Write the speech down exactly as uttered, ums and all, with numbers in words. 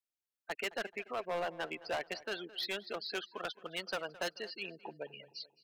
Aquest article vol analitzar aquestes opcions i els seus corresponents avantatges i inconvenients.